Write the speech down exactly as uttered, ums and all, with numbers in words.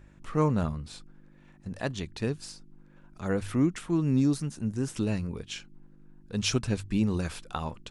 Pronouns and adjectives are a fruitful nuisance in this language and should have been left out.